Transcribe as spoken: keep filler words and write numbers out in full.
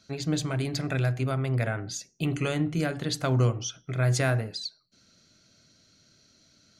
organismes marins relativament grans, incloent-hi altres taurons, rajades.